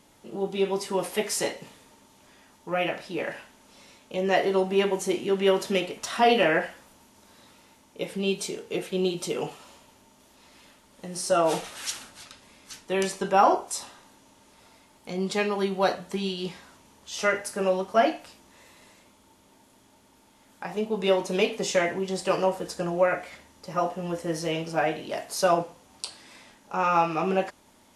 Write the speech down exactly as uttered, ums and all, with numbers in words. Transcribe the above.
we'll be able to affix it right up here. And that it'll be able to, you'll be able to make it tighter if need to, if you need to. And so there's the belt, and generally what the shirt's going to look like. I think we'll be able to make the shirt. We just don't know if it's going to work to help him with his anxiety yet. So um, I'm going to